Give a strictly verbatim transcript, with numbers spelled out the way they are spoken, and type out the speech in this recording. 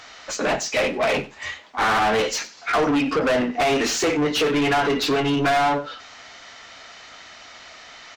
So that's gateway. And it's how do we prevent A, the signature being added to an email,